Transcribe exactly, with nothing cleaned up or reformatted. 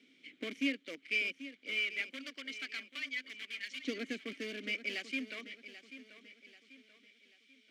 Por cierto, que eh, de acuerdo con esta campaña, como bien has dicho, gracias por cederme el asiento,